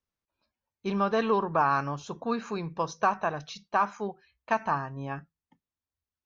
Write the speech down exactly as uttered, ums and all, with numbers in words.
Il modello urbano su cui fu impostata la città fu Catania.